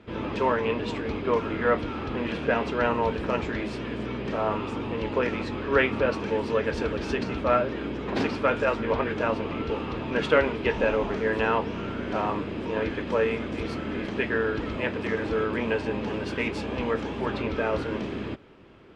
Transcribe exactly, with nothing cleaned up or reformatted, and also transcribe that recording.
touring industry. You go over to Europe and you just bounce around all the countries, um, and you play these great festivals, like I said, like sixty-five thousand to one hundred thousand people, and they're starting to get that over here now. Um, you know, you could play these, these bigger amphitheaters or arenas in, in the States anywhere from fourteen thousand